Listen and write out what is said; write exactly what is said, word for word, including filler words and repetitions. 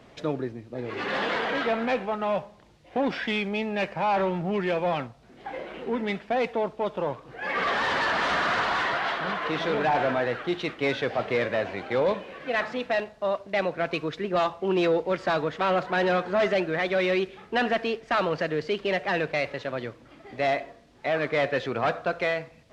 Snowblizni, nagyon jó. Igen, megvan a Ho Chi Minhnek három húrja van. Úgy, mint fejtor potrok. Kisúr, drága, majd egy kicsit később, ha kérdezzük, jó? Kérem szépen, a Demokratikus Liga Unió országos választmányának Zajzengő hegyaljai nemzeti számonszedő székének elnök helyettese vagyok. De elnök helyettes úr, hagytak-e